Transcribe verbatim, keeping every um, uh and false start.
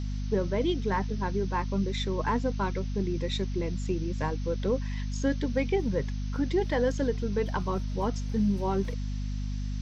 We are very glad to have you back on the show as a part of the Leadership Lens series, Alberto. So, to begin with, could you tell us a little bit about what's involved